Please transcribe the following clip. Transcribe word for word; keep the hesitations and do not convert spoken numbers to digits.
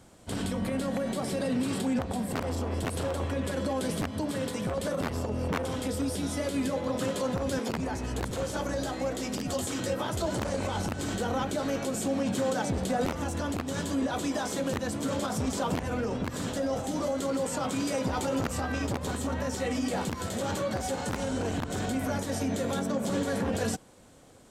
Yo que no vuelvo a ser el mismo y lo confieso. Espero que el perdón esté en tu mente y yo te rezo. Pero que soy sincero y lo prometo, no me miras. Después abres la puerta y digo, si te vas no vuelvas. La rabia me consume y lloras. Te alejas caminando y la vida se me desploma sin saberlo. Te lo juro, no lo sabía y a ver los amigos con suerte sería cuatro de septiembre. Mi frase, si te vas no vuelves, me persigue.